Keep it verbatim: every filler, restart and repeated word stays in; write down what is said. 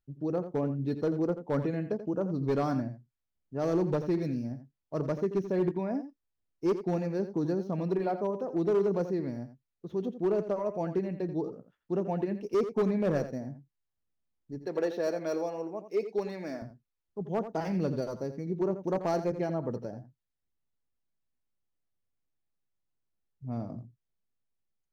पूरा कॉन- जितना भी पूरा कॉन्टिनेंट है पूरा वीरान है, ज्यादा लोग बसे भी नहीं है। और बसे किस साइड को हैं? एक कोने में, को जैसे समुद्री इलाका होता है उधर उधर बसे हुए हैं। तो सोचो पूरा इतना बड़ा कॉन्टिनेंट है, गो- पूरा कॉन्टिनेंट के एक कोने में रहते हैं। जितने बड़े शहर है मेलबोर्न वेलबोर्न एक कोने में है। तो बहुत टाइम लग जाता है क्योंकि पूरा पूरा पार करके आना पड़ता है। हाँ।